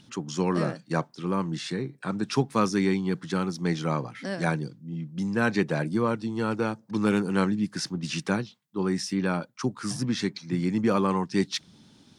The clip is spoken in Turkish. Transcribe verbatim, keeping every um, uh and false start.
çok zorla evet. yaptırılan bir şey. Hem de çok fazla yayın yapacağınız mecra var. Evet. Yani binlerce dergi var dünyada. Bunların önemli bir kısmı dijital. Dolayısıyla çok hızlı bir şekilde yeni bir alan ortaya çıkıyor.